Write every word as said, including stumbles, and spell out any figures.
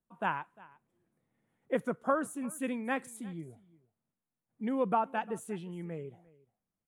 that if the person sitting next to you knew about that decision you made?